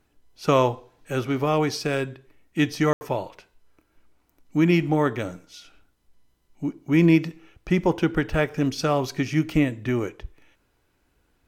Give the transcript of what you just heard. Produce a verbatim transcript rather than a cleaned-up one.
So, as we've always said, it's your fault. We need more guns. We need people to protect themselves because you can't do it.